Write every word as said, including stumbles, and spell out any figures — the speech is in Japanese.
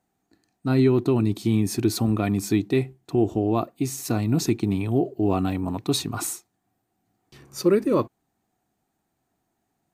内容等に起因する損害について当方は一切の責任を負わないものとします。それでは